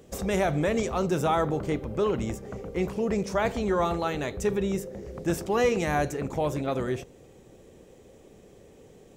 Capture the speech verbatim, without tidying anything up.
This may have many undesirable capabilities, including tracking your online activities, displaying ads, and causing other issues.